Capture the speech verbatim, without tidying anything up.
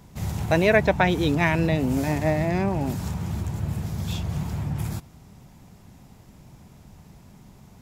ตอนนี้เราจะไปอีกงานหนึ่งแล้ว